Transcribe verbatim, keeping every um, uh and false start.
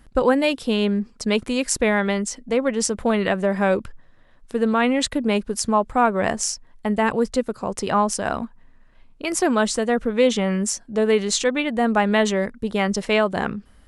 But when they came to make the experiment, they were disappointed of their hope, for the miners could make but small progress, and that with difficulty also, insomuch that their provisions, though they distributed them by measure, began to fail them.